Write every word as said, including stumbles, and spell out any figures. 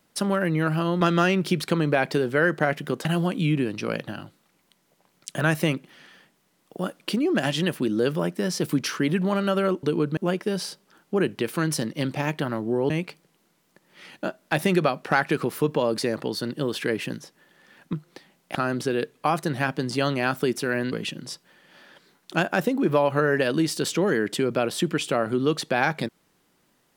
somewhere in your home. My mind keeps coming back to the very practical, and I want you to enjoy it now. And I think, what can you imagine if we lived like this? If we treated one another that would make like this? What a difference and impact on our world make. Uh, I think about practical football examples and illustrations. Times that it often happens, young athletes are in situations. I, I think we've all heard at least a story or two about a superstar who looks back and